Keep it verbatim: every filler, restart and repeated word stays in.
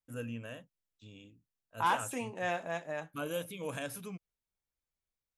ali, né? De Ah, sim, asiático. é, é, é. Mas assim, o resto do